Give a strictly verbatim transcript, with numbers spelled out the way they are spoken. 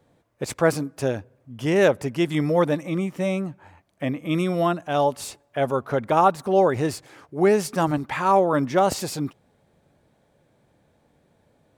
It's present to give, to give you more than anything and anyone else ever could. God's glory, His wisdom and power and justice and